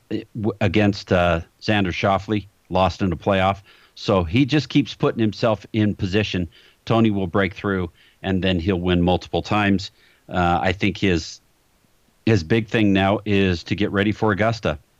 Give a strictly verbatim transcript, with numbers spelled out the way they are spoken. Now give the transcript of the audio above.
against uh, Xander Schauffele, lost in the playoff. So he just keeps putting himself in position. Tony will break through, and then he'll win multiple times. Uh, I think his his big thing now is to get ready for Augusta.